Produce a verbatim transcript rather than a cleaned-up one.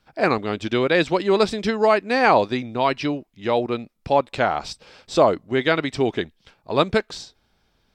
And I'm going to do it as what you are listening to right now, the Nigel Yalden podcast. So we're going to be talking Olympics,